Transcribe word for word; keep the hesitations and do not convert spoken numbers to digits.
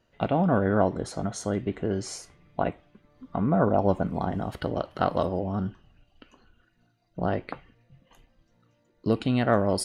I don't want to reroll this, honestly, because, like, I'm irrelevant line after that level one. Like, looking at our rolls